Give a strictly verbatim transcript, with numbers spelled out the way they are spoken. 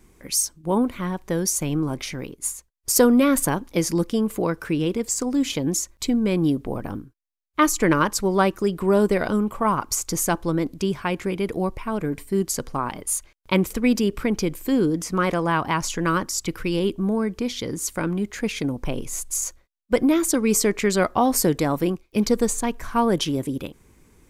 won't have those same luxuries. So NASA is looking for creative solutions to menu boredom. Astronauts will likely grow their own crops to supplement dehydrated or powdered food supplies, and three D printed foods might allow astronauts to create more dishes from nutritional pastes. But NASA researchers are also delving into the psychology of eating.